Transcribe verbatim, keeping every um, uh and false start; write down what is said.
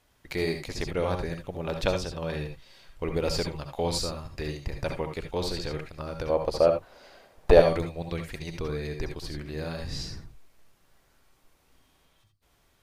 que, que siempre vas a tener como la chance, ¿no? De volver a hacer una cosa, de intentar cualquier cosa y saber que nada te va a pasar, te abre un mundo infinito de, de posibilidades.